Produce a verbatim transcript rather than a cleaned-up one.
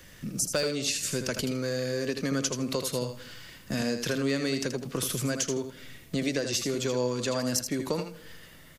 spełnić w takim rytmie meczowym to, co trenujemy i tego po prostu w meczu nie widać, jeśli chodzi o działania z piłką.